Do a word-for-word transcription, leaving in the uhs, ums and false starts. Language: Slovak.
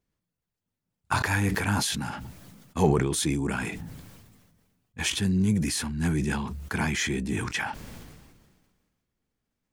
Aká je krásna, hovoril si Juraj. Ešte nikdy som nevidel krajšie dievča.